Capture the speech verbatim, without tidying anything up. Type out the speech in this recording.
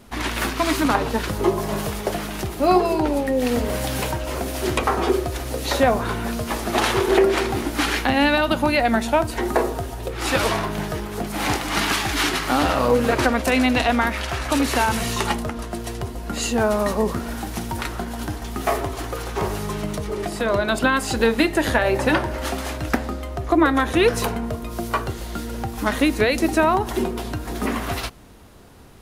Komm ich naar buiten. Oeh. Zo. En wel de goede emmer, schat. Zo. Oh, lekker meteen in de emmer. Kom eens staan. Zo. Zo, en als laatste de witte geiten. Kom maar, Margriet. Margriet weet het al.